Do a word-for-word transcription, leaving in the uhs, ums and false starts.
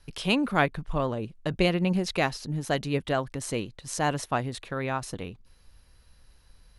"The king," cried Cropole, abandoning his guest and his idea of delicacy to satisfy his curiosity.